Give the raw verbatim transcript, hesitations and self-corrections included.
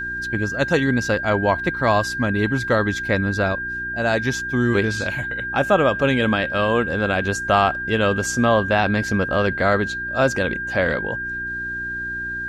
It's because I thought you were going to say, I walked across, my neighbor's garbage can was out, and I just threw Wait, it in there. I thought about putting it in my own, and then I just thought, you know, the smell of that mixing with other garbage, oh, that's going to be terrible.